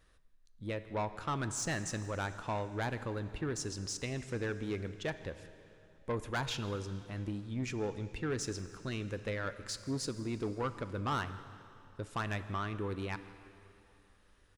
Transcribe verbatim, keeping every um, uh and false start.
Yet while common sense and what I call radical empiricism stand for their being objective, both rationalism and the usual empiricism claim that they are exclusively the work of the mind, the finite mind or the